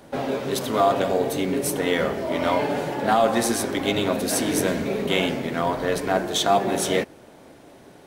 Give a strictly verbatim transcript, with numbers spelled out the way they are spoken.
It's throughout the whole team, it's there, you know. Now this is the beginning of the season game, you know. There's not the sharpness yet.